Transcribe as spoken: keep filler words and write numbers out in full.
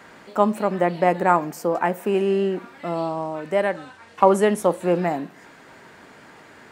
come from that background, so I feel uh, there are thousands of women